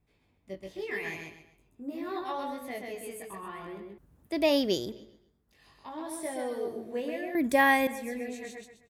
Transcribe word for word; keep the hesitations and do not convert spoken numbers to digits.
the parent, now all the focus is on the baby. Also, where does your